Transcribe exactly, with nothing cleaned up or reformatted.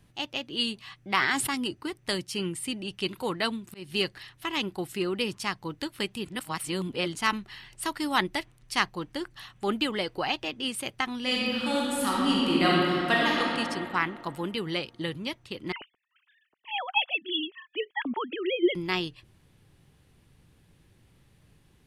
ét ét i đã ra nghị quyết tờ trình xin ý kiến cổ đông về việc phát hành cổ phiếu để trả cổ tức với tiền nước ngoài dương phần trăm. Sau khi hoàn tất trả cổ tức, vốn điều lệ của ét ét i sẽ tăng lên hơn sáu nghìn tỷ đồng, vẫn là công ty chứng khoán có vốn điều lệ lớn nhất hiện nay. Theo ét ét i, việc tăng vốn điều lệ lần này